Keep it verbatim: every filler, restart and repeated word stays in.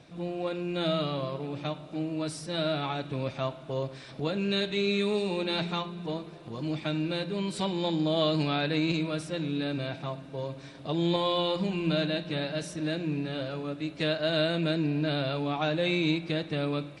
والنار حق والساعة حق والنبيون حق ومحمد صلى الله عليه وسلم حق. اللهم لك أسلمنا وبك آمنا وعليك توكلنا